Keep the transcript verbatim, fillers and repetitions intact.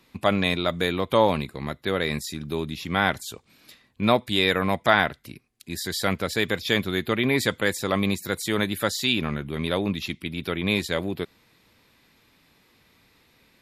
Pannella bello tonico, Matteo Renzi il dodici marzo. No Piero, no parti. Il sessantasei per cento dei torinesi apprezza l'amministrazione di Fassino. Nel duemilaundici il P D torinese ha avuto